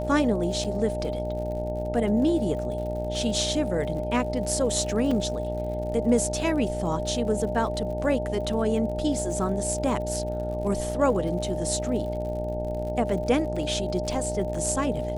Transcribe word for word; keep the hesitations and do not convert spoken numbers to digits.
Finally, she lifted it. But immediately, she shivered and acted so strangely that Miss Terry thought she was about to break the toy in pieces on the steps or throw it into the street. Evidently, she detested the sight of it.